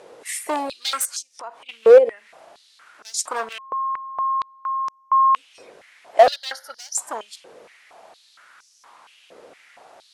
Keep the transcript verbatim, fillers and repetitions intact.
Foi, mas tipo, a primeira, mas com a minha eu gosto bastante.